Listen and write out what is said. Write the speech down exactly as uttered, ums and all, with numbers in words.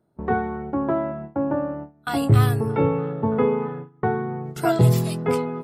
I am prolific.